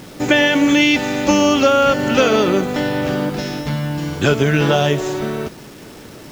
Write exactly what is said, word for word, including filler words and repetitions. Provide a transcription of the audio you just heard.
Family full of love, another life